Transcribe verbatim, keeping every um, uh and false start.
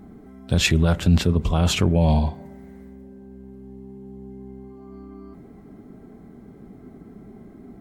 that she left into the plaster wall.